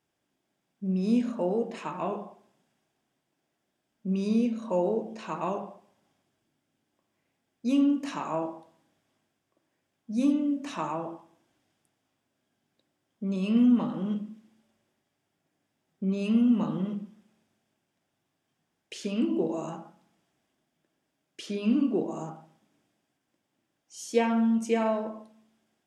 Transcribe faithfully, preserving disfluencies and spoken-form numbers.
猕猴桃，猕猴桃，樱桃，樱桃，柠檬，柠檬，苹果，苹果，香蕉。